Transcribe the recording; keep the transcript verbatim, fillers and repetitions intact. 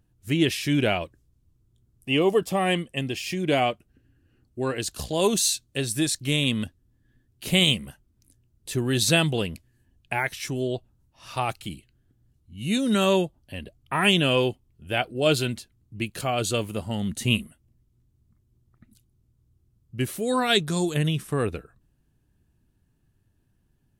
via shootout. The overtime and the shootout were as close as this game came to resembling actual hockey. You know, and I know, that wasn't because of the home team. Before I go any further,